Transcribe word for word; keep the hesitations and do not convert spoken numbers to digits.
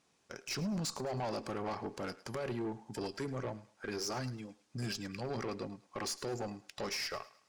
Чому Москва мала перевагу перед Твер'ю, Володимиром, Рязанню, Нижнім Новгородом, Ростовом тощо?